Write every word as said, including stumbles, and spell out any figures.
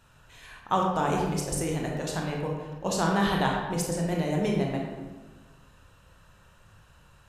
Auttaa ihmistä siihen, että jos hän niin kuin osaa nähdä, mistä se menee ja minne me